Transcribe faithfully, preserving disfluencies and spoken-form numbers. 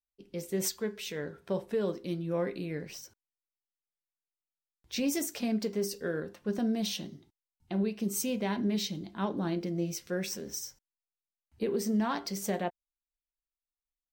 is this scripture fulfilled in your ears. Jesus came to this earth with a mission, and we can see that mission outlined in these verses. It was not to set up